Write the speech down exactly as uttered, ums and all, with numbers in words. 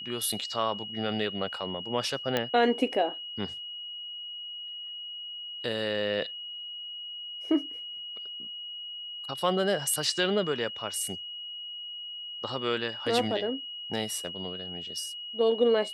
diyorsun ki ta bu bilmem ne yılından kalma. Bu maşrapa ne? Antika. Hı. Ee, kafanda ne? Saçlarına böyle yaparsın. Daha böyle Ne hacimli. yaparım? Neyse bunu bilemeyeceğiz. Dolgunlaş.